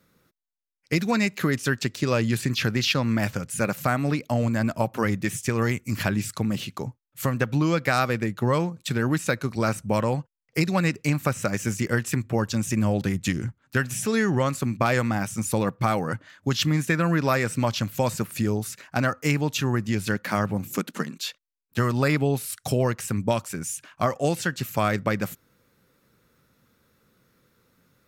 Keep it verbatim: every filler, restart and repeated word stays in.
eight one eight creates their tequila using traditional methods at a family-owned and operated distillery in Jalisco, Mexico. From the blue agave they grow to their recycled glass bottle, eight one eight emphasizes the earth's importance in all they do. Their distillery runs on biomass and solar power, which means they don't rely as much on fossil fuels and are able to reduce their carbon footprint. Their labels, corks, and boxes are all certified by the